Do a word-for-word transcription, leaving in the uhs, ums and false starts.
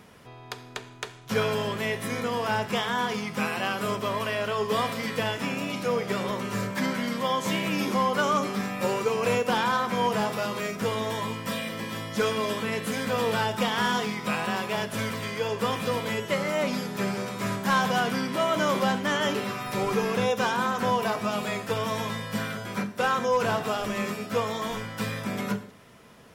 情熱の赤いバラのボレロを北にとよ苦しいほど踊ればもラファメンコ情熱の赤いバラが月を染めてゆく阻むものはない踊ればもラファメンコバモラファメンコ